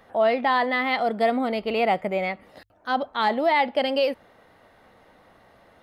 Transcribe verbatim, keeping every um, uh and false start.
Oil डालना है और गर्म होने के लिए रख देना है। अब आलू ऐड करेंगे।